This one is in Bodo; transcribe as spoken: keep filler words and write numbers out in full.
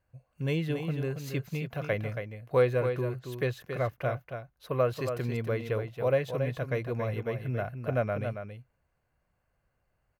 नै जौखोन्दो शिफ्टनि थाखायनो भयेजार टु स्पेसक्राफ्टआ सलार सिस्टेमनि बायजोआव अराय समनि थाखाय गोमाहैबाय होनना खोनानानै